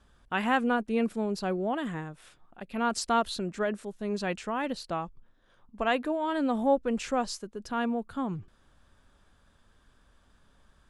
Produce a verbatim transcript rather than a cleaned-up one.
I have not the influence I want to have. I cannot stop some dreadful things I try to stop, but I go on in the hope and trust that the time will come.